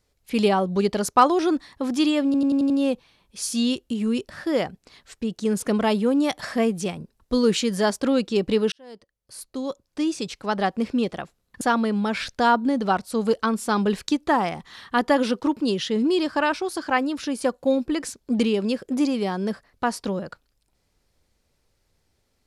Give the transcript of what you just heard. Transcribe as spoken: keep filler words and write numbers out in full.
Филиал будет расположен в деревне Си-Юй-Хэ в пекинском районе Хайдянь. Площадь застройки превышает сто тысяч квадратных метров. Самый масштабный дворцовый ансамбль в Китае, а также крупнейший в мире хорошо сохранившийся комплекс древних деревянных построек.